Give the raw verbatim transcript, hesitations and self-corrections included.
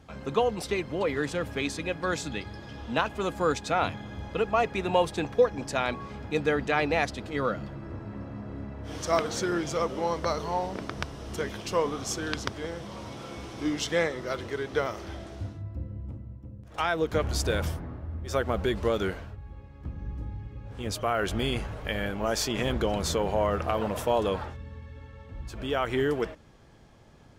The Golden State Warriors are facing adversity. Not for the first time, but it might be the most important time in their dynastic era. Tie the series up going back home, take control of the series again. Huge game, got to get it done. I look up to Steph. He's like my big brother. He inspires me, and when I see him going so hard, I want to follow. To be out here with